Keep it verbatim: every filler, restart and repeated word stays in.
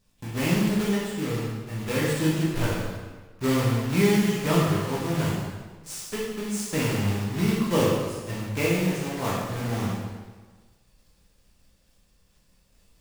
He ran to the next room, and there stood Geppetto, growing years younger overnight, spick and span in new clothes and gay as a lark in the morning.